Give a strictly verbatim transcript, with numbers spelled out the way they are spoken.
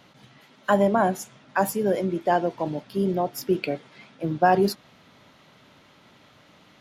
Además, ha sido invitado como keynote speaker en varios congresos.